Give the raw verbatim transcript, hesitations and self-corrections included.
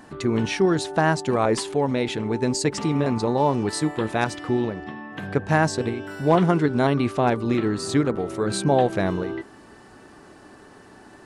to ensures faster ice formation within sixty minutes along with super-fast cooling. Capacity, one hundred ninety-five liters, suitable for a small family.